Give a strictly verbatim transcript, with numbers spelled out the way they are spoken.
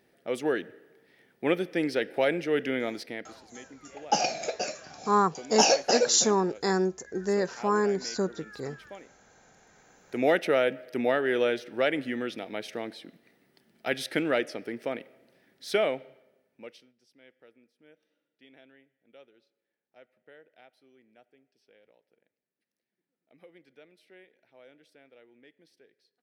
I was worried. One of the things I quite enjoy doing on this campus is making people laugh. Ah, action and the fine все-таки. The more I tried, the more I realized writing humor is not my strong suit. I just couldn't write something funny. So, much to the dismay of President Smith, Dean Henry, and others, I've prepared absolutely nothing to say at all today. I'm hoping to demonstrate how I understand that I will make mistakes,